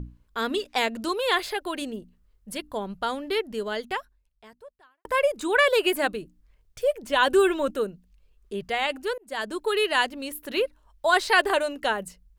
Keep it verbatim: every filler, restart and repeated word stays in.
আমি একদমই আশা করিনি যে কম্পাউন্ডের দেওয়ালটা এত তাড়াতাড়ি জোড়া লেগে যাবে, ঠিক জাদুর মতন! এটা একজন জাদুকরী রাজমিস্ত্রির অসাধারণ কাজ।